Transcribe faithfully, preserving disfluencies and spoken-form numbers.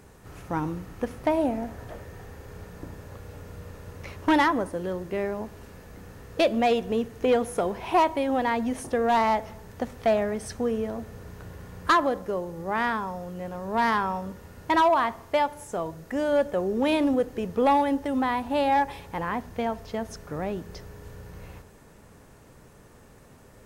from the fair. When I was a little girl, it made me feel so happy when I used to ride the Ferris wheel. I would go round and around, and oh, I felt so good. The wind would be blowing through my hair, and I felt just great.